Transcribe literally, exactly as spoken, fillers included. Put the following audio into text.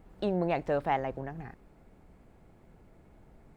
อิงมึงอยากเจอแฟนอะไรกูนักหนา